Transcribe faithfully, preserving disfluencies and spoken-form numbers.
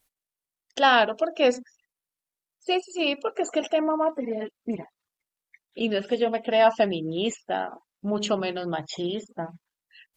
Claro, porque es, sí, sí, sí, porque es que el tema material, mira, y no es que yo me crea feminista, mucho menos machista,